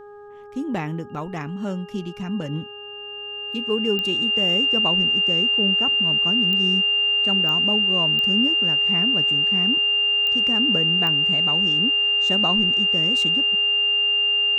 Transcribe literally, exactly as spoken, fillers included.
khiến bạn được bảo đảm hơn khi đi khám bệnh. Dịch vụ điều trị y tế do bảo hiểm y tế cung cấp gồm có những gì? Trong đó bao gồm thứ nhất là khám và chuyển khám. Khi khám bệnh bằng thẻ bảo hiểm, Sở Bảo hiểm Y tế sẽ giúp